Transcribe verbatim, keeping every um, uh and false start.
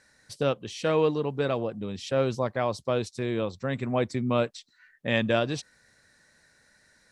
up the show a little bit. I wasn't doing shows like I was supposed to. I was drinking way too much, and uh, just